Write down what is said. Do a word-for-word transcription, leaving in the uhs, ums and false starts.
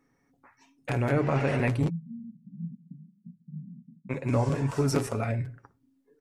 Erneuerbare Energien enorme Impulse verleihen.